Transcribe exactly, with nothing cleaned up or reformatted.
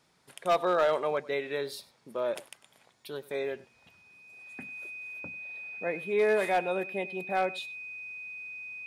cover. I don't know what date it is, but it's really faded. Right here, I got another canteen pouch.